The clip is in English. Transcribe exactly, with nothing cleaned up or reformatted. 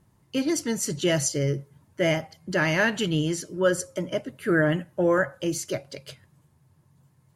It has been suggested that Diogenes was an Epicurean or a skeptic.